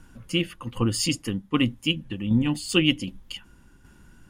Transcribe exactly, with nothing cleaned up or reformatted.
actif contre le système politique de l'Union soviétique.